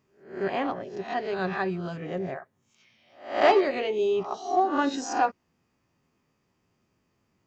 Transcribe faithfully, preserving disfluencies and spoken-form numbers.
or aniline, depending on how you load it in there. Then you're going to need a whole bunch of stuff